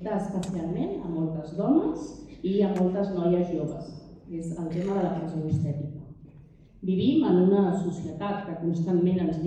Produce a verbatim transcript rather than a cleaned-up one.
Especialment a moltes dones i a moltes noies joves. És el tema de la pressió estètica. Vivim en una societat que constantment ens